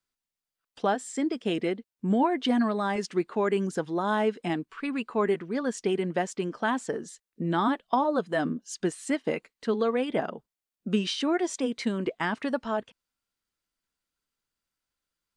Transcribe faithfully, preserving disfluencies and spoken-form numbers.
plus syndicated, more generalized recordings of live and pre-recorded real estate investing classes, not all of them specific to Laredo. Be sure to stay tuned after the podcast.